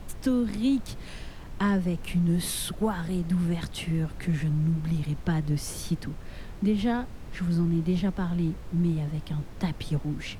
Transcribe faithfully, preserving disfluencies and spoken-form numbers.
historique avec une soirée d'ouverture que je n'oublierai pas de sitôt. Déjà, je vous en ai déjà parlé, mais avec un tapis rouge.